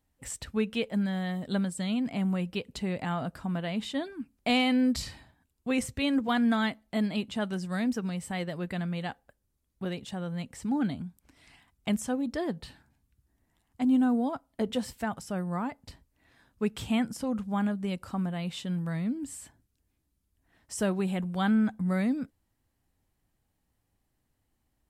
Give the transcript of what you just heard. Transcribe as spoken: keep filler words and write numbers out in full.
Next, we get in the limousine and we get to our accommodation, and we spend one night in each other's rooms, and we say that we're going to meet up with each other the next morning. And so we did. And you know what? It just felt so right. We cancelled one of the accommodation rooms. So we had one room